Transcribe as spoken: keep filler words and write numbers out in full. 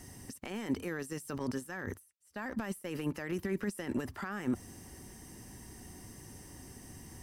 and irresistible desserts. Start by saving thirty-three percent with Prime.